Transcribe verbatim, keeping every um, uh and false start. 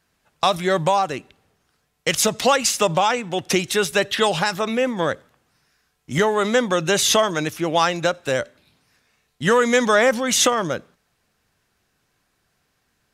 of your body. It's a place the Bible teaches that you'll have a memory. You'll remember this sermon if you wind up there. You'll remember every sermon.